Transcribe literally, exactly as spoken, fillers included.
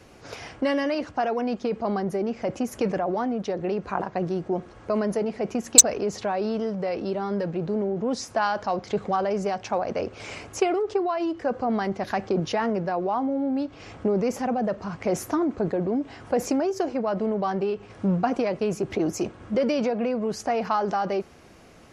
نننۍ خبرونه کې په منځني ختیځ کې د روانې جګړې په اړه غږیږو. په منځني ختیځ کې په اسرائیل د ایران د بریدونو وروسته تاوتریخوالی زیات شوی دی. څېړونکي وایي چې په منطقه کې جنگ دوام ومومي نو د سره به د پاکستان په ګډون په سیمایي هیوادونو باندې بدې اغیزې پریوزي. د دې جګړې وروستی حال دا دی